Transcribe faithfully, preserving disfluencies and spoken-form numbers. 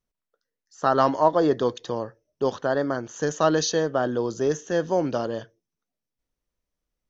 سلام آقای دکتر، دختر من سه سالشه و لوزه سوم داره.